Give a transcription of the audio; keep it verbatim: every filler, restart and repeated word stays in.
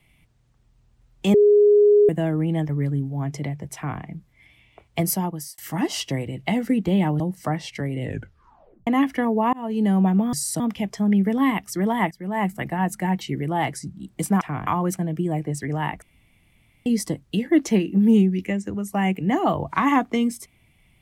in the arena that I really wanted at the time. And so I was frustrated. Every day I was so frustrated. And after a while, you know, my mom, mom kept telling me, relax, relax, relax. Like, God's got you. Relax. It's not time. Always going to be like this. Relax. It used to irritate me because it was like, no, I have things to